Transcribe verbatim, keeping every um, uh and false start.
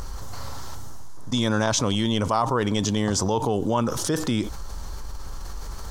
The International Union of Operating Engineers Local one fifty